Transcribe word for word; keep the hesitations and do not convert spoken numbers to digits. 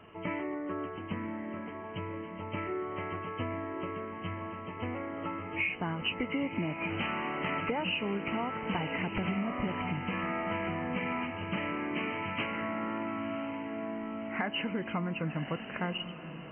Schwarz begegnet. Der Schultalk bei Katharina Pirken. Herzlich willkommen zu unserem Podcast